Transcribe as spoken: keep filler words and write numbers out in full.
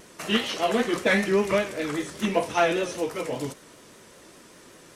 Each, I would like to thank Gilbert and his team of tireless workers for